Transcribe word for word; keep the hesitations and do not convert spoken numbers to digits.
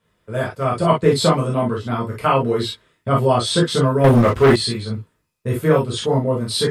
that. Uh, to update some of the numbers now, the Cowboys have lost six in a row in the preseason. They failed to score more than six